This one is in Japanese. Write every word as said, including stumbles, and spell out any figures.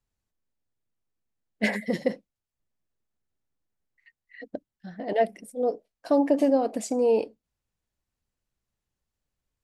あなんかその感覚が私に